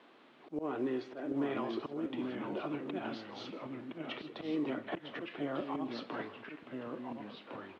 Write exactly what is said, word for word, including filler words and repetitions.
One is that males only defend other nests which contain their extra pair offspring.